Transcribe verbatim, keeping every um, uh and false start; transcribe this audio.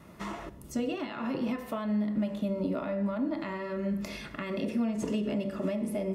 So yeah, I hope you have fun making your own one, um, and if you wanted to leave any comments, then